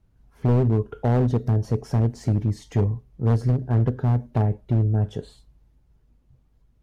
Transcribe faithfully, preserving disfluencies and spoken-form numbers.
Flair booked All Japan's Excite Series tour, wrestling undercard tag team matches.